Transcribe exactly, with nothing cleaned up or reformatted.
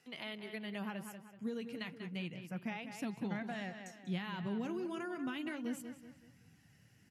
and you're going to know how to really connect with natives, okay? So cool. Perfect. Yeah, but what do we want to remind our listeners?